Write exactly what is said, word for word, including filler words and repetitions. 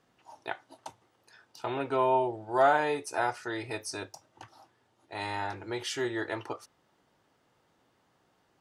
Yeah. So I'm going to go right after he hits it and make sure your input